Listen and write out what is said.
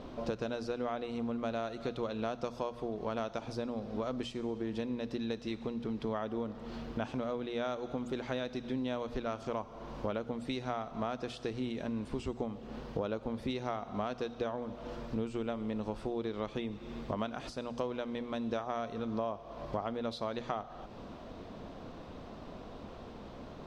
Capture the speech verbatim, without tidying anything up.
تتنزل عليهم الملائكة ألا تخافوا ولا تحزنوا وأبشروا بالجنة التي كنتم توعدون نحن أولياؤكم في الحياة الدنيا وفي الآخرة ولكم فيها ما تشتهي أنفسكم ولكم فيها ما تدعون نزلا من غفور رحيم ومن أحسن قولا ممن دعا إلى الله وعمل صالحا